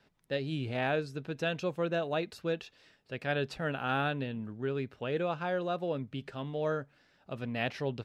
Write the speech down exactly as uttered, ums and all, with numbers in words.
that he has the potential for that light switch to kind of turn on and really play to a higher level and become more of a natural